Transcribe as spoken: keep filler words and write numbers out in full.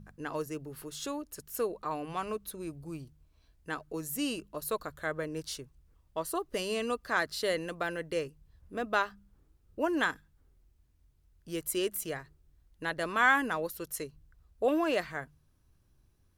na ozebufosho tetew ahoma no to egui na ozi oso kakraba nechi. Oso panyin no ka che ne ba no de meba wona yetietia na damara na wosote wo ho ye ha